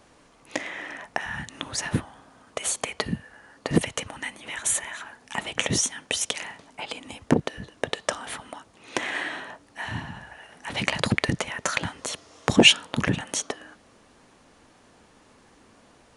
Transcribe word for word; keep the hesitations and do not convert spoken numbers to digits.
Euh, nous avons décidé de, de fêter mon anniversaire avec le sien, puisqu'elle elle est née peu de, peu de temps avant moi, euh, avec la troupe de théâtre lundi prochain, donc le lundi de